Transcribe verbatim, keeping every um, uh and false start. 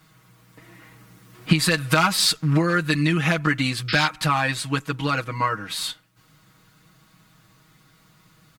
He said, thus were the New Hebrides baptized with the blood of the martyrs.